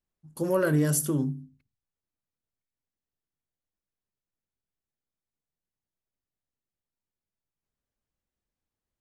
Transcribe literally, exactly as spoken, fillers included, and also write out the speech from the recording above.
¿Cómo lo harías tú?